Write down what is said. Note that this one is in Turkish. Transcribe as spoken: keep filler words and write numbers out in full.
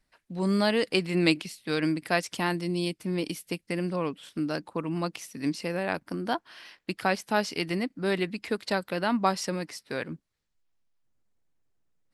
Bunları edinmek istiyorum. Birkaç kendi niyetim ve isteklerim doğrultusunda korunmak istediğim şeyler hakkında birkaç taş edinip böyle bir kök çakradan başlamak istiyorum.